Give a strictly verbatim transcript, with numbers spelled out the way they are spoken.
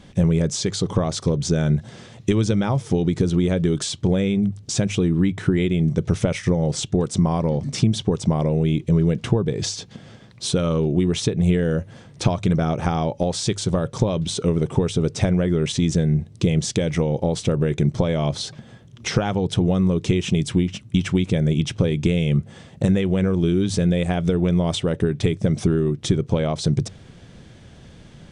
and we had six lacrosse clubs then. It was a mouthful because we had to explain essentially recreating the professional sports model, team sports model, and we, and we went tour-based. So we were sitting here talking about how all six of our clubs over the course of a ten regular season game schedule, All-Star break and playoffs, travel to one location each week. Each weekend, they each play a game, and they win or lose, and they have their win-loss record take them through to the playoffs and